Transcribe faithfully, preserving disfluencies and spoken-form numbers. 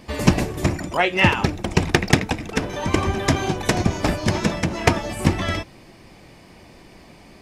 Right now.